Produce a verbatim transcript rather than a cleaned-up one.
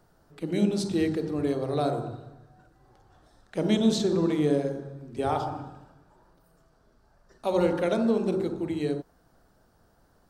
communist இயக்கத்தினுடைய வரலாறு, கம்யூனிஸ்டுகளுடைய தியாகம், அவர்கள் கடந்து வந்திருக்கக்கூடிய